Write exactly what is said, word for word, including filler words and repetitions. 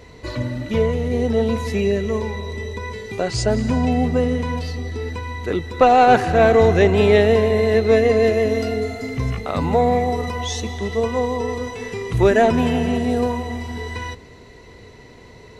Y en el cielo pasan nubes del pájaro de nieve. Amor, si tu dolor fuera mío,